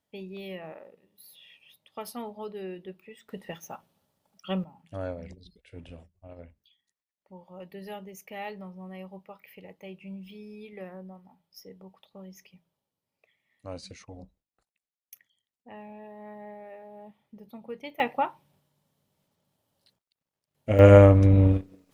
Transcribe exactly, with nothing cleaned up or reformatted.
payer euh, trois cents euros de, de plus que de faire ça. Vraiment. Ouais, ouais, je vois ce que tu veux dire. Ouais, ouais. Pour euh, deux heures d'escale dans un aéroport qui fait la taille d'une ville, euh, non, non, c'est beaucoup trop risqué. Ouais, c'est chaud. Euh, de ton côté, t'as quoi? Euh,